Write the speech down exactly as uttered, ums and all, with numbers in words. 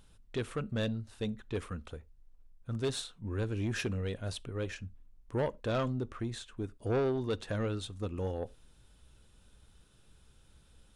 Different men think differently, and this revolutionary aspiration brought down the priest with all the terrors of the law.